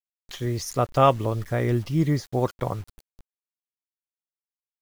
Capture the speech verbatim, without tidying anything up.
Tris la tablon kaj eldiris vorton.